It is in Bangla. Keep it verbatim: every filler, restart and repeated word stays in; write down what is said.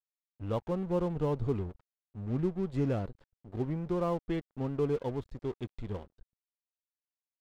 লকনবরম হ্রদ হল মুলুগু জেলার গোবিন্দরাওপেট মণ্ডলে অবস্থিত একটি হ্রদ।